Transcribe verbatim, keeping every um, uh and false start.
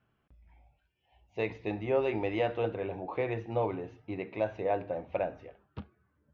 Se extendió de inmediato entre las mujeres nobles y de clase alta en Francia.